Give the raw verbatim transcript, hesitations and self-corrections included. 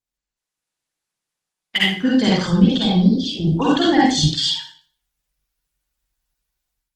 Elle peut être mécanique ou automatique.